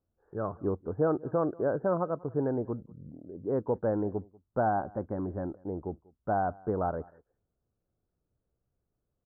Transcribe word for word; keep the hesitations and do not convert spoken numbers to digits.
Joo. juttu. Se on, se, on, se on hakattu sinne niin kuin E K P:n niin kuin päätekemisen niin kuin pääpilariksi.